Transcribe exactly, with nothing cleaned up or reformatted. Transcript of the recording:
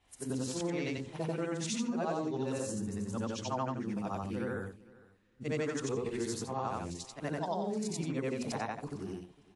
The story had learned two valuable lessons in no challenge by Peter. Never to appear surprised, and always be ready to act quickly.